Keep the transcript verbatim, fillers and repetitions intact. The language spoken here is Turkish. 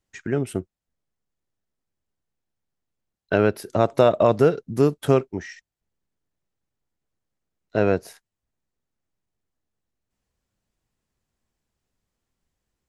biliyor musun? Evet, hatta adı The Turk'muş. Evet.